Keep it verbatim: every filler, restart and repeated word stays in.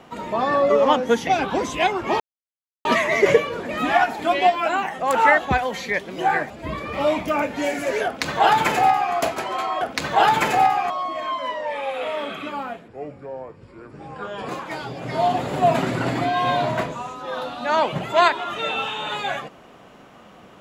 I'm on pushing. Yeah, push everybody. Yes, come on. Oh, chair fight. Oh, shit. I'm here. Oh, God damn it. Oh, oh, God. Oh, God. No, fuck.